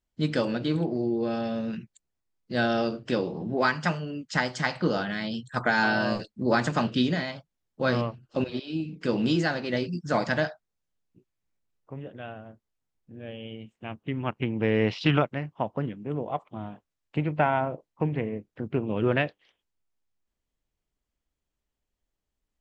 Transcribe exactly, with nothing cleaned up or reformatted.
như kiểu mấy cái vụ ờ, ờ, kiểu vụ án trong trái trái cửa này, hoặc là ờ vụ án trong phòng kín này. Ui, ờ ông ấy kiểu nghĩ ra mấy cái đấy giỏi thật á. Công nhận là người làm phim hoạt hình về suy luận đấy, họ có những cái bộ óc mà khiến chúng ta không thể tưởng tượng nổi luôn đấy.